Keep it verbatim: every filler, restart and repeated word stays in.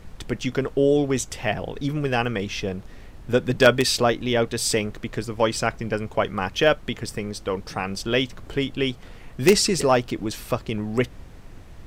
but you can always tell, even with animation, that the dub is slightly out of sync because the voice acting doesn't quite match up, because things don't translate completely. This is like it was fucking written